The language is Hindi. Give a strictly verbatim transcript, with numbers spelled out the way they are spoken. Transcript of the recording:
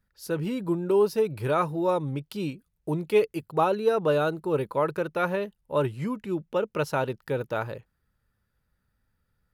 सभी गुंडों से घिरा हुआ मिकी उनके इक़बालिया बयान को रिकॉर्ड करता है और यूट्यूब पर प्रसारित करता है।